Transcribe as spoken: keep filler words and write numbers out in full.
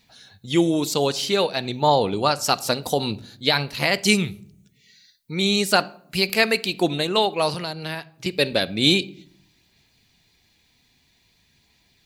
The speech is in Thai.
You social animal หรือว่าสัตว์สังคมอย่างแท้จริงมีสัตว์เพียงแค่ไม่กี่กลุ่มในโลกเราเท่านั้นนะฮะที่เป็นแบบนี้